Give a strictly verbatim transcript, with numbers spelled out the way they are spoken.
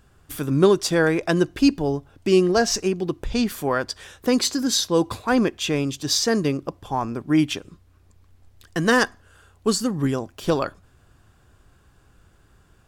for the military and the people being less able to pay for it thanks to the slow climate change descending upon the region. And that was the real killer.